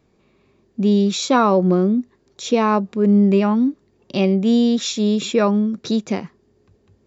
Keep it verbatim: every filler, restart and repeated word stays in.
Lee Shao Meng Chia Boon Leong and Lee Shih Shiong Peter